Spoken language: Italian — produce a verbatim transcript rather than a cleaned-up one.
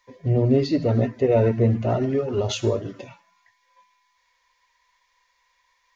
Non esita a mettere a repentaglio la sua vita.